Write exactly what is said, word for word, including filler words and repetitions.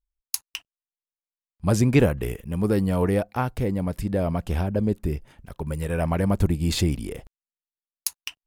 Mazingira Day nĩ mũthenya ũrĩa Akenya matindaga makĩhanda mĩtĩ na kũmenyerera marĩa matũrigicĩirie.